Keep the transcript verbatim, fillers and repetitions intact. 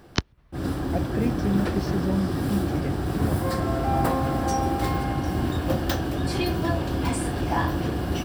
Открытие мотосезона в Питере.